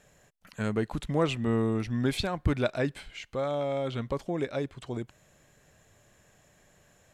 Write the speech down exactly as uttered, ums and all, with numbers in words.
Euh, bah écoute, moi je me, je me méfie un peu de la hype. Je suis pas, j'aime pas trop les hypes autour des